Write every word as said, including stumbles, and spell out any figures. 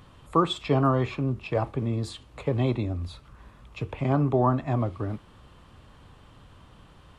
First-generation Japanese Canadians, Japan-born emigrant,